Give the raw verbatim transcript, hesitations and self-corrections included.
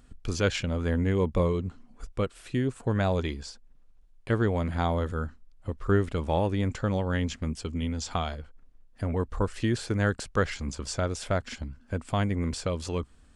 possession of their new abode with but few formalities. Everyone, however, approved of all the internal arrangements of Nina's hive, and were profuse in their expressions of satisfaction at finding themselves located